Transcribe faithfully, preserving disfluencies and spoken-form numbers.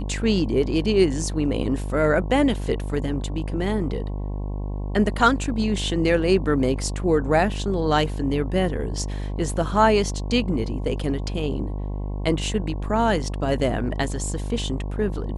treated, it is, we may infer, a benefit for them to be commanded. And the contribution their labor makes toward rational life in their betters is the highest dignity they can attain, and should be prized by them as a sufficient privilege.